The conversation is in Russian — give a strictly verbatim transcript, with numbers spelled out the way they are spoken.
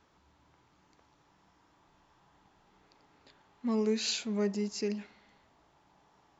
малыш водитель